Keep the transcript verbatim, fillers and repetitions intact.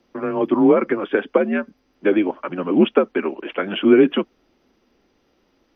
en otro lugar que no sea España. Ya digo, a mí no me gusta, pero están en su derecho.